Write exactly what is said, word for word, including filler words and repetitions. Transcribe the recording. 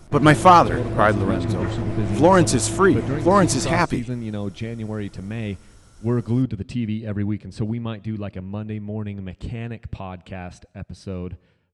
But my father, cried Lorenzo, Florence is free. Florence is happy. Season, you know, January to May, we're glued to the T V every week, and so we might do like a Monday morning mechanic podcast episode